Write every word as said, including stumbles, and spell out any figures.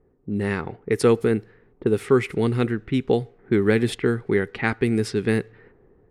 now. It's open to the first one hundred people who register. We are capping this event